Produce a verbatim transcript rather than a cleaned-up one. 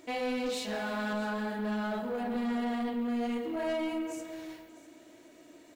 Nation of women with wings.